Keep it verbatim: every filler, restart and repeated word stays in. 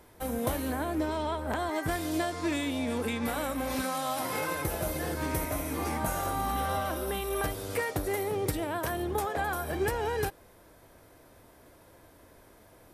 والهنا هذا النبي إمامنا، من مكة جاء المنى.